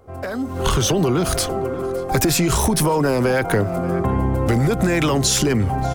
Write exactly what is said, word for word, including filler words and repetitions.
En gezonde lucht. Het is hier goed wonen en werken. Benut Nederland slim.